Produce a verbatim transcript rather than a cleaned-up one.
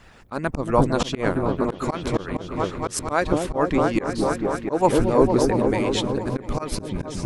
Anna Pavlovna Scherer, on the contrary, in spite of forty years, overflowed with animation and impulsiveness.